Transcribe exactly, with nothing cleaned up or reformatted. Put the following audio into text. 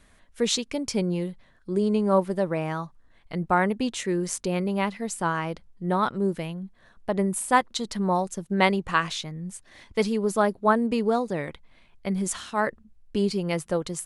For she continued, leaning over the rail, and Barnaby True standing at her side, not moving, but in such a tumult of many passions, that he was like one bewildered, and his heart beating as though to